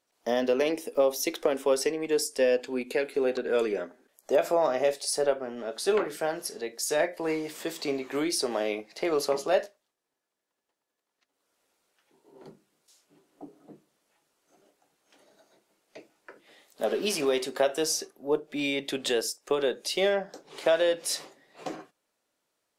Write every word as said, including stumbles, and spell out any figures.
and a length of six point four centimeters that we calculated earlier. Therefore I have to set up an auxiliary fence at exactly fifteen degrees on my table saw sled. Now the easy way to cut this would be to just put it here, cut it,